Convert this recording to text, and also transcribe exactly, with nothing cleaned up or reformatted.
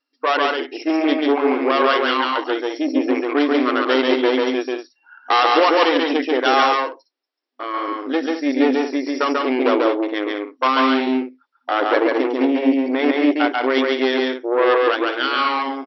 product seemingly doing well right now as I see these increasing on a daily basis. Uh, go ahead and check it out. Um, let's see, let's see something that we can find uh, that it can be maybe a great gift for right now.